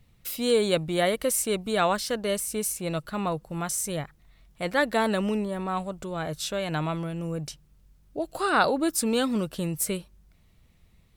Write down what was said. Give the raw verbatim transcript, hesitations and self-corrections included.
Fie yɛ beae kɛse bi a wahyɛ da asiesie no kama Kumasi a ɛda Ghana mu nneɛma ahodoɔ a ɛkyerɛ yɛn amammerɛ no adi. Wokɔ a wobetumi ahunu kente,